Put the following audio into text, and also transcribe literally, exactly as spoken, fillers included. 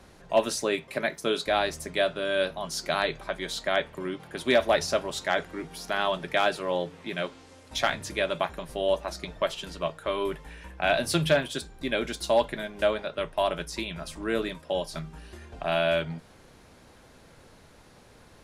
Obviously, connect those guys together on Skype, have your Skype group, because we have like several Skype groups now, and the guys are all, you know, chatting together back and forth, asking questions about code, uh, and sometimes just, you know, just talking and knowing that they're part of a team. That's really important. Um,